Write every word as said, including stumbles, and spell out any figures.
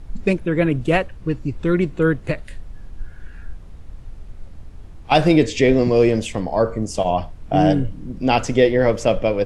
think they're going to get with the thirty-third pick? I think it's Jalen Williams from Arkansas. Uh, mm. Not to get your hopes up, but with